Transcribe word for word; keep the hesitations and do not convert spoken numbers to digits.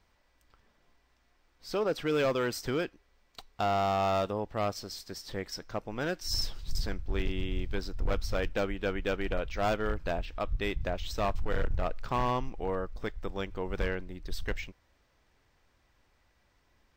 So that's really all there is to it. Uh, the whole process just takes a couple minutes. Simply visit the website w w w dot driver dash update dash software dot com or click the link over there in the description.